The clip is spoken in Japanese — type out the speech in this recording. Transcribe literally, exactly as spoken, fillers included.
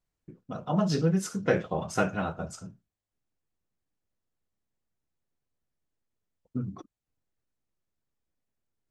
まあ、あんま自分で作ったりとかはされてなかったんですかね。うん。